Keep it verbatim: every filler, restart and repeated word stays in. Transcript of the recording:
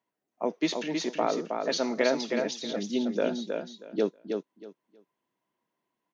El pis principal és amb grans finestres amb llindes i el